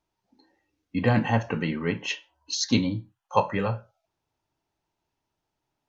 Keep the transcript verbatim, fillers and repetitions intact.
You don't have to be rich, skinny, popular.